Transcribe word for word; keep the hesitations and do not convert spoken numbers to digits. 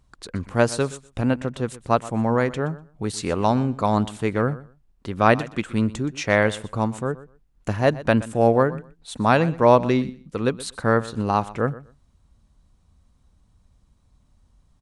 impressive, penetrative platform orator, we see a long, gaunt figure, divided between two chairs for comfort, the head bent forward, smiling broadly, the lips curved in laughter.